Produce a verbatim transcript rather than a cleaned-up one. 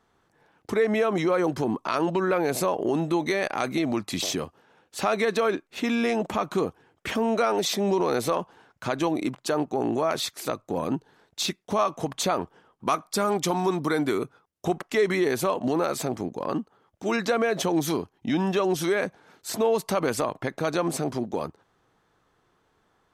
프리미엄 유아용품 앙블랑에서 온도계 아기 물티슈, 사계절 힐링파크 평강식물원에서 가족 입장권과 식사권, 직화 곱창 막창 전문 브랜드 곱개비에서 문화상품권, 꿀잠의 정수 윤정수의 스노우스탑에서 백화점 상품권,